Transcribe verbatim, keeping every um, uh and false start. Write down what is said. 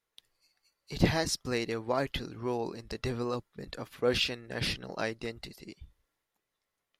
It has played a vital role in the development of Russian national identity.